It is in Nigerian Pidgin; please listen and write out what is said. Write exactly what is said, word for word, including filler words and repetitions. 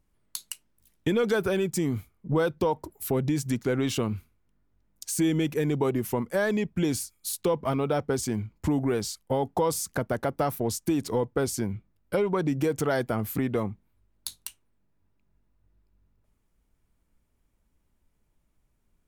E no get anything wey talk for dis declaration say make anybody from any place stop another person progress or cause katakata for state or person. Everybody get right and freedom.